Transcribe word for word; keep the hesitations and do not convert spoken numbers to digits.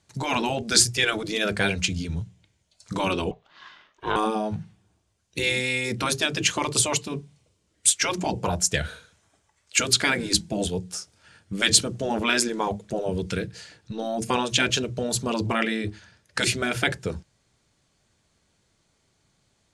горе-долу десетина години, да кажем, че ги има. Горе-долу. А, и т.е. истината е, че хората са още се чуят какво отправят с тях. Чуят така да ги използват. Вече сме по-навлезли малко по-навътре, но това не означава, че напълно сме разбрали какъв им е ефекта.